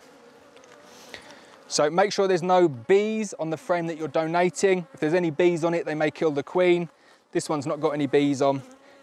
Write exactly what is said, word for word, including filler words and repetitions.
So make sure there's no bees on the frame that you're donating. If there's any bees on it, they may kill the queen. This one's not got any bees on.